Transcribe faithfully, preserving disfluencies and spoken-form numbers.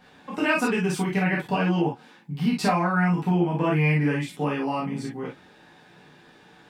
Something else I did this weekend, I got to play a little guitar around the pool with my buddy Andy that I used to play a lot of music with.